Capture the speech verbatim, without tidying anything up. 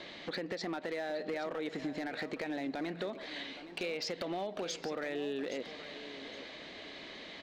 urgentes en materia de ahorro y eficiencia energética en el Ayuntamiento, que se tomó pues por el... Eh,